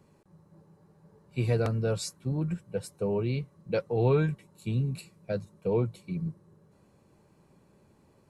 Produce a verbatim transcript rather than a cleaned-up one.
He had understood the story the old king had told him.